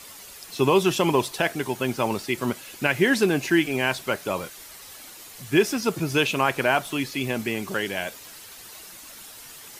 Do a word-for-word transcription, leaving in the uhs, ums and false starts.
So those are some of those technical things I want to see from it. Now, here's an intriguing aspect of it. This is a position I could absolutely see him being great at.